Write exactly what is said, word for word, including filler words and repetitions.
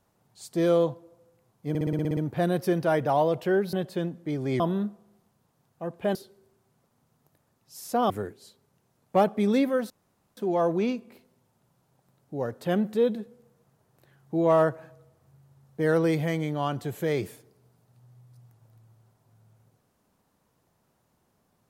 still impenitent idolaters, impenitent believers. Some are penitent, some believers. But believers who are weak, who are tempted, who are barely hanging on to faith.